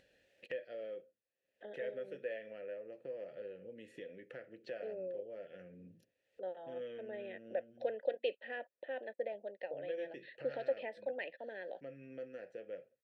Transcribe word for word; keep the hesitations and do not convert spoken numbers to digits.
แค่เออแคสนักแสดงมาแล้วแล้วก็เออก็มีเสียงวิพากษ์วิจารณ์เพราะว่าอืมหรอทำไมอ่ะแบบคนคนติดภาพภาพนักแสดงคนเก่าอะไรอย่างเงี้ยคือเขาจะแคสคนใหม่เข้ามาหรอมันมันอาจจะแบบ